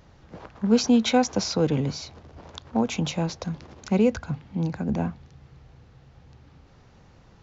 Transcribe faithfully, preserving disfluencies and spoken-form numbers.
Вы с ней часто ссорились? Очень часто. Редко? Никогда.